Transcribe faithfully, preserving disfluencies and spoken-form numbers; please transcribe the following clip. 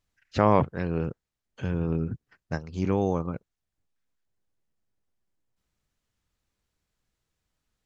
ชอบเออเออหนังฮีโร่แล้วก็